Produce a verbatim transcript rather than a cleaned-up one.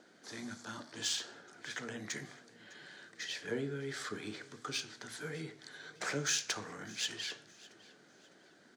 thing about this little engine, which is very, very free because of the very close tolerances